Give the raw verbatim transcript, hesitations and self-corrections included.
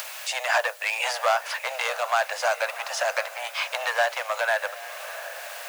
shine hadafin Hizba, inda ya kamata sa karfi ta sa karfi, inda za ta yi magana da